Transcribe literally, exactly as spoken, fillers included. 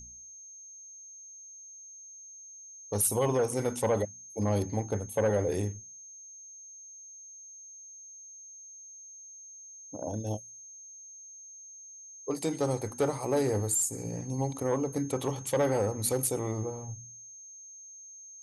بس برضه عايزين نتفرج على نايت، ممكن نتفرج على ايه؟ انا قلت انت اللي هتقترح عليا، بس يعني ممكن اقول لك انت تروح تتفرج على مسلسل